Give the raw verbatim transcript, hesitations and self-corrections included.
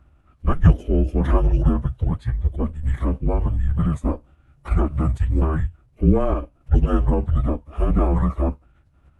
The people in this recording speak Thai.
งั้นเดี๋ยวขอขอทางโรงแรมเป็นตัวจริงก่อนดีไหมครับว่ามันมีบริษัทขนาดนั้นจริงไหมเพราะว่าโรงแรมเราเป็นระดับห้าดาวนะครับ